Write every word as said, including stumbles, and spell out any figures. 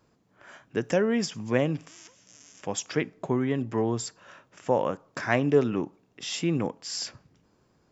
the terrorist went for straight Korean bros for a kinder look she notes